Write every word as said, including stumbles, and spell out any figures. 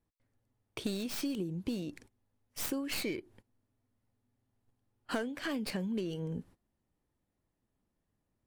题西林壁，苏轼。横看成岭